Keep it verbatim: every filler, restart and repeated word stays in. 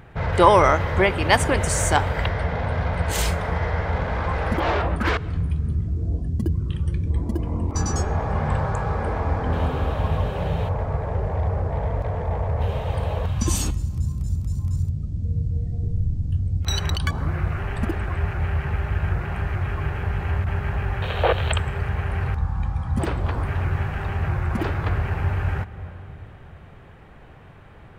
Door breaking, that's going to suck.